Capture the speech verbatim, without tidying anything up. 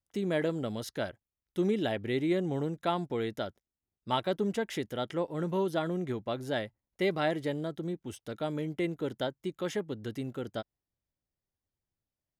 ती मॅडम नमस्कार, तुमी लायब्रेरियन म्हणून काम पळयतात. म्हाका तुमच्या क्षेत्रांतलो अणभव जाणून घेवपाक जाय, ते भायर जेन्ना तुमी पुस्तकां मेंटेन करतात तीं कशे पद्धतीन करतात?